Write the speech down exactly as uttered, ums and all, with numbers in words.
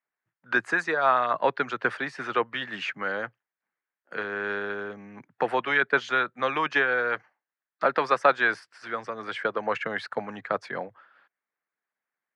decyzja o tym, że te freezy zrobiliśmy, yy, powoduje też, że no ludzie, ale to w zasadzie jest związane ze świadomością i z komunikacją.